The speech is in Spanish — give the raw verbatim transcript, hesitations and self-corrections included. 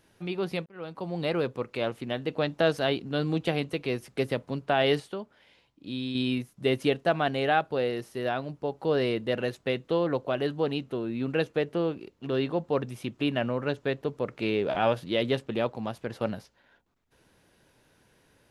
amigos siempre lo ven como un héroe porque al final de cuentas hay, no es mucha gente que, s- que se apunta a esto y de cierta manera pues se dan un poco de, de respeto, lo cual es bonito y un respeto, lo digo por disciplina, no un respeto porque has- ya hayas peleado con más personas.